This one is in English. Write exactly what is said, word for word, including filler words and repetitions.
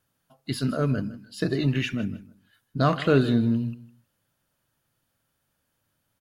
is an omen, said the Englishman, now closing